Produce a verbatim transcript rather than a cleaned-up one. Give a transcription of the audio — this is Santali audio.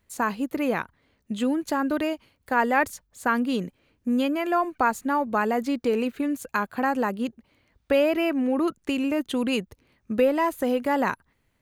ᱥᱟᱹᱦᱤᱛ ᱨᱮᱭᱟᱜ ᱡᱩᱱ ᱪᱟᱸᱫᱳ ᱨᱮ ᱠᱟᱞᱟᱨᱥ ᱥᱟᱹᱜᱤᱧ ᱧᱮᱱᱮᱞᱚᱢ ᱯᱟᱥᱱᱟᱣ ᱵᱟᱞᱟᱡᱤ ᱴᱮᱞᱤᱯᱷᱤᱞᱢᱥ ᱟᱠᱷᱲᱟ ᱞᱟᱹᱜᱤᱫ ᱯᱮ ᱨᱮ ᱢᱩᱲᱩᱫ ᱛᱤᱨᱞᱟᱹ ᱪᱩᱨᱤᱛ ᱵᱮᱞᱟ ᱥᱮᱦᱚᱜᱟᱞ ᱟᱜ